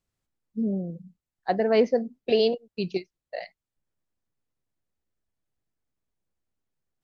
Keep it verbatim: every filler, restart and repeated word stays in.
हम्म। Otherwise सब plane features होता है।